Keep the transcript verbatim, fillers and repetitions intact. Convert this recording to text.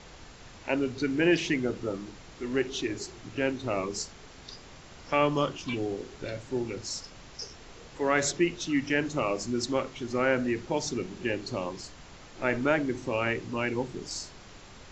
and the diminishing of them, the riches, the Gentiles, how much more their fullness? For I speak to you Gentiles, inasmuch as I am the apostle of the Gentiles, I magnify mine office.